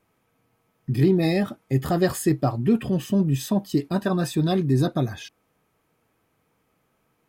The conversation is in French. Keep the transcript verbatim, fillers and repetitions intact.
Grimert est traversée par deux tronçons du Sentier international des Appalaches.